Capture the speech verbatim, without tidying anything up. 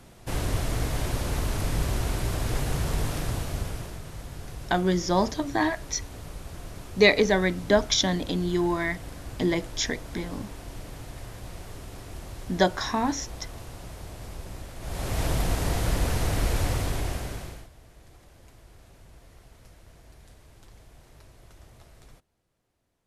a result of that, there is a reduction in your electric bill. The cost